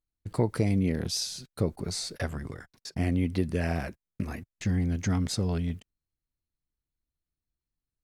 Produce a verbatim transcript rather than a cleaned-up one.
the cocaine years, coke was everywhere. And you did that, like, during the drum solo, you